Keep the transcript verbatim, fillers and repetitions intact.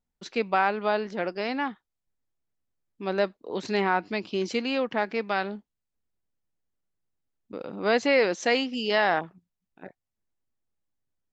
उसके बाल बाल झड़ गए ना। मतलब उसने हाथ में खींच लिए उठा के बाल। ब- वैसे सही किया।